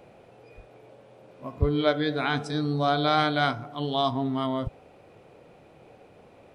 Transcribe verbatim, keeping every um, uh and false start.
وكل بدعة ضلالة. اللهم وفق